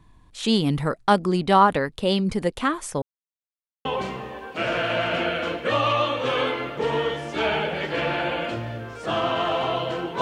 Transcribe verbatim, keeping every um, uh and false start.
She and her ugly daughter came to the castle.